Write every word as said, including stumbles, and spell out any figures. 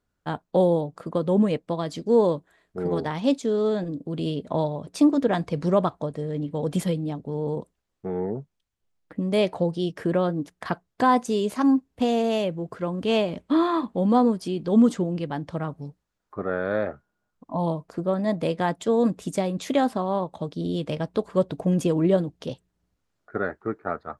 아, 어, 그거 너무 예뻐가지고, 그거 어, 나 해준 우리, 어, 친구들한테 물어봤거든. 이거 어디서 했냐고. 어, 근데 거기 그런 갖가지 상패 뭐 그런 게 어마무지 너무 좋은 게 많더라고. 그래. 어, 그거는 내가 좀 디자인 추려서 거기 내가 또 그것도 공지에 올려놓게. 그래. 그렇게 하자.